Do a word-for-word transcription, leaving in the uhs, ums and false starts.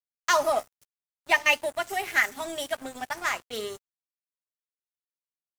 เอาเหอะยังไงกูก็ช่วยหารห้องนี้กับมึงมาตั้งหลายปี